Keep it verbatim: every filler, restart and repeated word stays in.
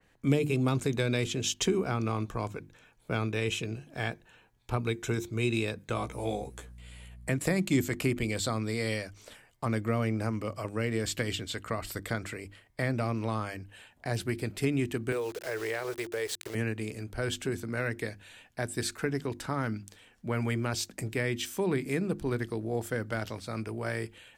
making monthly donations to our nonprofit foundation at public truth media dot org. And thank you for keeping us on the air on a growing number of radio stations across the country and online as we continue to build a reality-based community in post-truth America at this critical time when we must engage fully in the political warfare battles underway